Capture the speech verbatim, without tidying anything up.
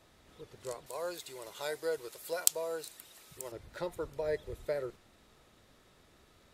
with the drop bars? Do you want a hybrid with the flat bars? Do you want a comfort bike with fatter